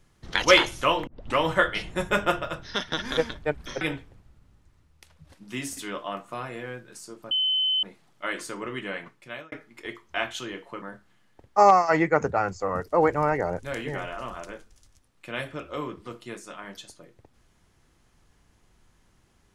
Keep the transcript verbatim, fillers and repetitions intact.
That's Wait, us. don't don't hurt me. These two are on fire. That's so funny. Alright, so what are we doing? Can I like actually equip her? Oh, you got the diamond sword. Oh wait, no, I got it. No, you yeah. got it. I don't have it. Can I put? Oh, look, he has the iron chestplate.